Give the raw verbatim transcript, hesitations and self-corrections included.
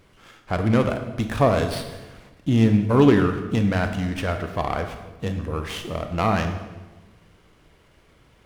How do we know that? Because in earlier in Matthew chapter five, in verse uh, nine,